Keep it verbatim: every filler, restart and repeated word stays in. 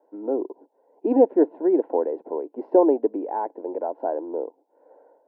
move. Even if you're three to four days per week, you still need to be active and get outside and move.